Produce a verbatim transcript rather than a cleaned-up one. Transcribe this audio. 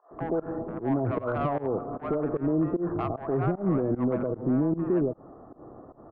hemos trabajado fuertemente apoyando en lo pertinente